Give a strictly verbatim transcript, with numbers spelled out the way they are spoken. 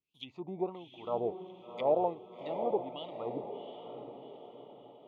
വിശദീകരണവും കൂടാതെ എയർലൈൻ ഞങ്ങളുടെ വിമാനം വൈകി